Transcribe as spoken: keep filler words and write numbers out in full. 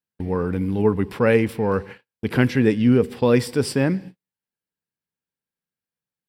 word. And Lord, we pray for the country that you have placed us in.